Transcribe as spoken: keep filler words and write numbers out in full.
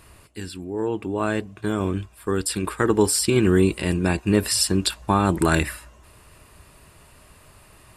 is worldwide known for its incredible scenery and magnificent wildlife.